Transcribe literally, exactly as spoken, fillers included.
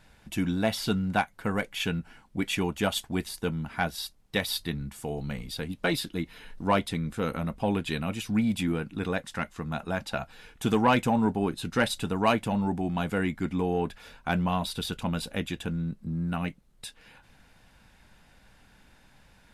to lessen that correction which your just wisdom has destined for me. So he's basically writing for an apology, and I'll just read you a little extract from that letter. To the Right Honourable, it's addressed to the Right Honourable, my very good Lord and Master Sir Thomas Egerton Knight,